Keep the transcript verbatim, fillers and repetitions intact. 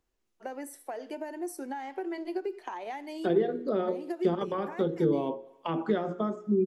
मतलब इस फल के बारे में सुना है पर मैंने कभी खाया नहीं, अरे यार, नहीं कभी क्या बात देखा है करते हो मैंने। आप? आपके आसपास